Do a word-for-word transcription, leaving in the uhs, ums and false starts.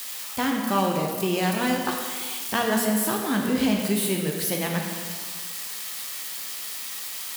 tämän kauden vierailta tällaisen saman yhden kysymyksen. Ja mä